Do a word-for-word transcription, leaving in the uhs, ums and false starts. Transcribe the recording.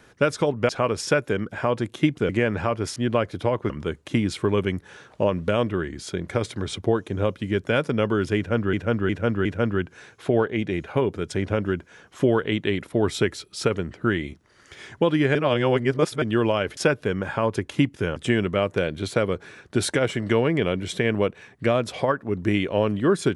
That's called how to set them, how to keep them. Again, how to you'd like to talk with them. The keys for living on boundaries, and customer support can help you get that. The number is eight hundred, eight hundred, eight hundred, eight hundred, four eight eight, HOPE. That's eight hundred, four eight eight, four six seven three. Well, do you head on going? It must have been your life. Set them, how to keep them. June about that. Just have a discussion going and understand what God's heart would be on your situation.